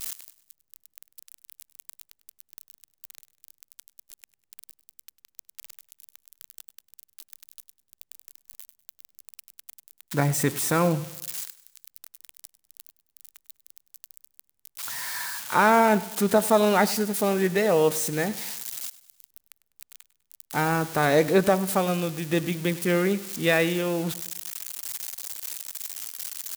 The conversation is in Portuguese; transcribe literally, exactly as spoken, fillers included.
da recepção. Ah, tu tá falando, acho que tu tá falando de The Office, né? Ah, tá. É, eu tava falando de The Big Bang Theory e aí eu